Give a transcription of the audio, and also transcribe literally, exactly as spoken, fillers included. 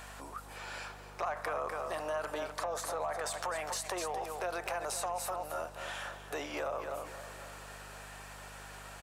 like a, and that'll be close to like a spring steel. That'll kind of soften the, the uh,